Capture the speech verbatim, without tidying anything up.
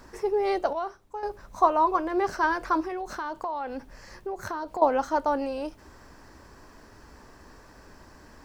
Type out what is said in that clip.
พี่เมย์แต่ว่าก็ขอร้องก่อนได้ไหมคะทำให้ลูกค้าก่อนลูกค้าโกรธแล้วค่ะตอนนี้